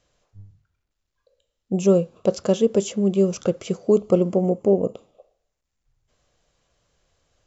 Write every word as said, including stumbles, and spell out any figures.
джой подскажи почему девушка психует по любому поводу